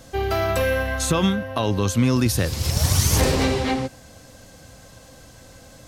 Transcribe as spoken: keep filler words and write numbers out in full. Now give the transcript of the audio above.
Som al dos mil disset.